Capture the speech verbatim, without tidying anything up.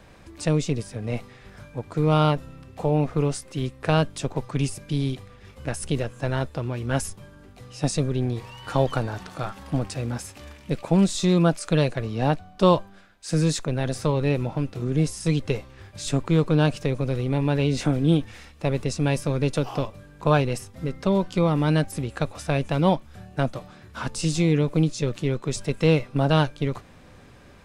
めっちゃ美味しいですよね。僕はコーンフロスティーかチョコクリスピーが好きだったなと思います。久しぶりに買おうかなとか思っちゃいます。で、今週末くらいからやっと涼しくなるそうで、もうほんと嬉しすぎて食欲の秋ということで今まで以上に食べてしまいそうでちょっと怖いです。で、東京は真夏日過去最多のなんとはちじゅうろくにちを記録してて、まだ記録